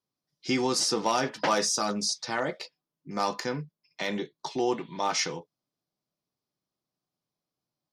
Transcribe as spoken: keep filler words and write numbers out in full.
He was survived by sons Tarik, Malcolm and Claude Marshall.